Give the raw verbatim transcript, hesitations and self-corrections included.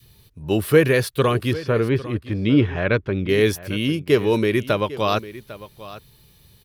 buffet restaurant کی service اتنی حیرت انگیز تھی کہ وہ میری توقعات